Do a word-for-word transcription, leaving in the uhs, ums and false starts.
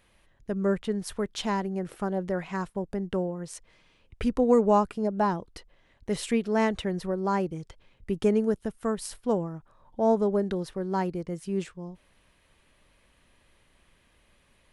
The merchants were chatting in front of their half-open doors. People were walking about. The street lanterns were lighted. Beginning with the first floor, all the windows were lighted as usual.